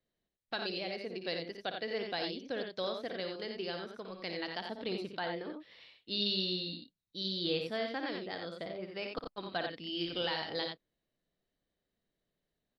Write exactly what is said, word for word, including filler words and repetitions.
familiares en diferentes partes del país, pero todos se reúnen, digamos, como que en la casa principal, ¿no? Y, y eso es la Navidad, o sea, es de co- compartir la, la